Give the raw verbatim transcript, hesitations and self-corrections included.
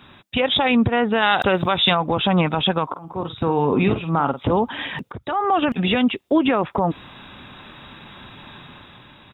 Pierwsza impreza to jest właśnie ogłoszenie waszego konkursu już w marcu. Kto może wziąć udział w konkursie?